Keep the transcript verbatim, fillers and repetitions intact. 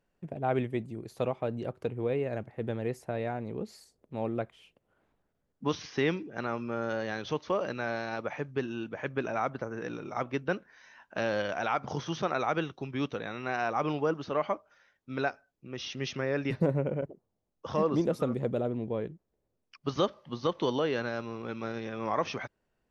في العاب الفيديو الصراحه دي اكتر هوايه انا بحب امارسها، يعني بص ما اقولكش. بص سيم انا م- يعني صدفه انا بحب ال... بحب الالعاب بتاعت الالعاب جدا. آه، العاب خصوصا العاب الكمبيوتر، يعني انا العاب الموبايل بصراحه م- لا مش مش ميال ليها خالص مين اصلا بصراحه. بيحب العاب الموبايل؟ بالظبط بالظبط والله انا ما ما- يعني ما اعرفش.